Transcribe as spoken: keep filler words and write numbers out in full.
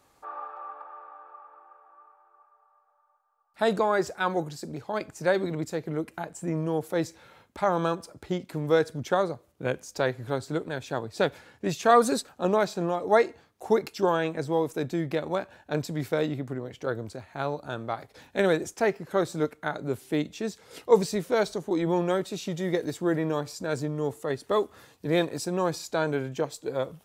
Hey guys, and welcome to Simply Hike. Today we're going to be taking a look at the North Face Paramount Peak convertible trouser. Let's take a closer look now, shall we? So these trousers are nice and lightweight, quick drying as well if they do get wet, and to be fair, you can pretty much drag them to hell and back. Anyway, let's take a closer look at the features. Obviously, first off, what you will notice, you do get this really nice snazzy North Face belt. Again, it's a nice standard adjust, uh,